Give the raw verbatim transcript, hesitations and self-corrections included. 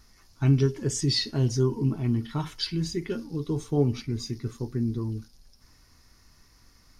Handelt es sich also um eine kraftschlüssige oder formschlüssige Verbindung?